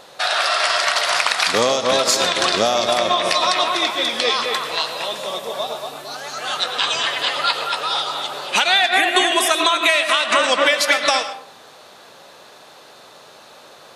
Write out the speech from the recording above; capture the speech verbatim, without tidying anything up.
Good, excellent. Well done. हर एक हिंदू मुसलमान के हाथ जोड़ पेश करता हूं।